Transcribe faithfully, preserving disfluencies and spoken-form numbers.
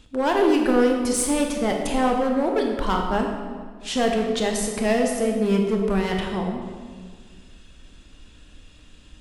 "What are you going to say to that terrible woman, Papa?" shuddered Jessica as they neared the Brant home.